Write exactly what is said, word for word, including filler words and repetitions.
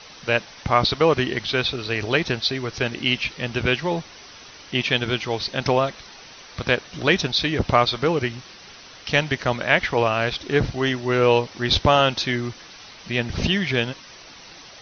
that possibility exists as a latency within each individual, each individual's intellect, but that latency of possibility can become actualized if we will respond to the infusion